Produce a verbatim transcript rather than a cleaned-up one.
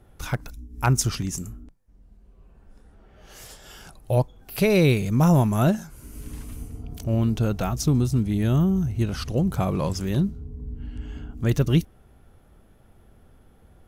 Trakt anzuschließen. Okay, machen wir mal. Und äh, dazu müssen wir hier das Stromkabel auswählen. Wenn ich das richtig